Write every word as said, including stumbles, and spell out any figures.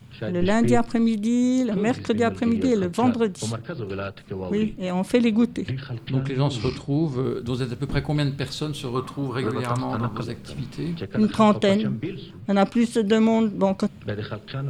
Le lundi après-midi, le mercredi après-midi et le vendredi. Oui, et on fait les goûters. Donc les gens se retrouvent, vous êtes à peu près combien de personnes se retrouvent régulièrement dans vos activités ? Une trentaine. On a plus de monde. Bon, quand